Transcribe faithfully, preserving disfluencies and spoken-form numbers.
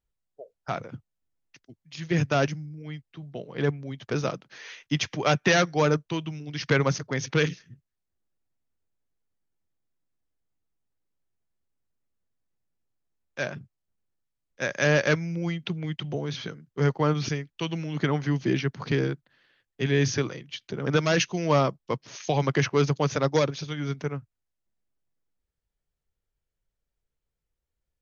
Bom, cara, tipo, de verdade, muito bom. Ele é muito pesado. E, tipo, até agora todo mundo espera uma sequência pra ele. É, é, é, é muito, muito bom esse filme. Eu recomendo, assim, todo mundo que não viu, veja, porque ele é excelente, entendeu? Ainda mais com a, a forma que as coisas estão acontecendo agora nos Estados Unidos, entendeu?